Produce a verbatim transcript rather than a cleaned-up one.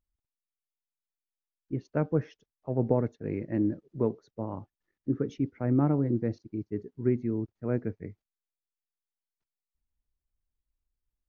He established a laboratory in Wilkes-Barre, in which he primarily investigated radiotelegraphy.